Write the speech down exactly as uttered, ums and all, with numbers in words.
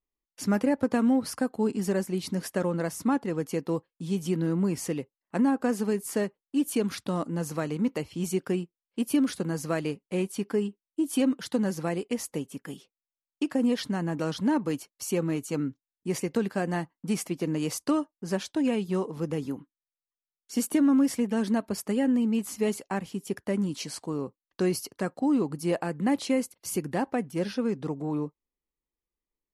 Смотря по тому, с какой из различных сторон рассматривать эту единую мысль, она оказывается и тем, что назвали метафизикой, и тем, что назвали этикой, и тем, что назвали эстетикой. И, конечно, она должна быть всем этим, если только она действительно есть то, за что я ее выдаю. Система мыслей должна постоянно иметь связь архитектоническую, то есть такую, где одна часть всегда поддерживает другую.